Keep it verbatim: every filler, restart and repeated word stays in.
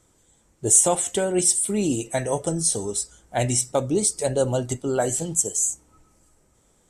The software is free and open source and is published under multiple licenses.